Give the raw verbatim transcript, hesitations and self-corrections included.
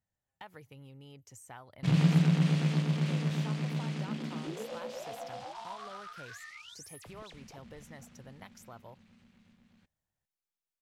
Everything you need to sell in Shopify.com slash system, all lowercase, to take your retail business to the next level.